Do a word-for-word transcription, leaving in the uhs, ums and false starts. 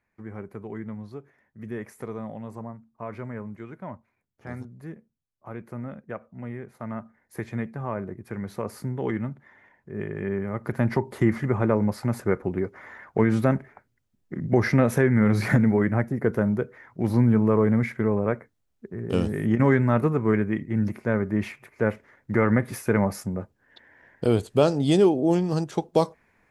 bir haritada oyunumuzu bir de ekstradan ona zaman harcamayalım diyorduk ama Hı hı. kendi haritanı yapmayı sana seçenekli hale getirmesi aslında oyunun e, hakikaten çok keyifli bir hal almasına sebep oluyor. O yüzden boşuna sevmiyoruz yani bu oyunu. Hakikaten de uzun yıllar oynamış biri olarak e, Evet. yeni oyunlarda da böyle de yenilikler ve değişiklikler görmek isterim aslında. Evet, ben yeni oyun hani çok bak